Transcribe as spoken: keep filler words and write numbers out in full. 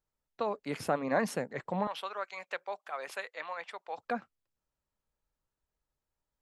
y examinarse. Es como nosotros aquí en este podcast, a veces hemos hecho podcast